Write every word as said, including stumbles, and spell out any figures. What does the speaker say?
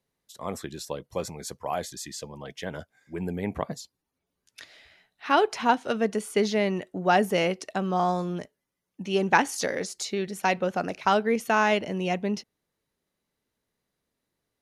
honestly just like pleasantly surprised to see someone like Jenna win the main prize. How tough of a decision was it among the investors to decide both on the Calgary side and the Edmonton?